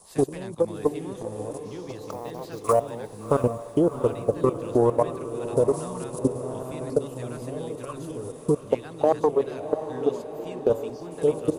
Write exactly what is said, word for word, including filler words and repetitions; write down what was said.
Se esperan, como decimos, lluvias intensas que pueden acumular cuarenta litros por metro cuadrado por hora o ciento doce horas en el litoral sur, llegando a superar los ciento cincuenta litros